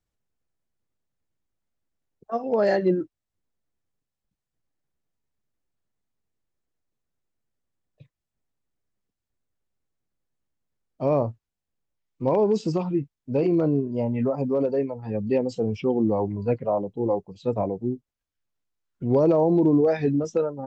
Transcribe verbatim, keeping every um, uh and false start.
هو يعني اه ما هو بص يا صاحبي، دايما يعني الواحد ولا دايما هيقضيها مثلا شغل او مذاكره على طول او كورسات على طول، ولا عمره الواحد مثلا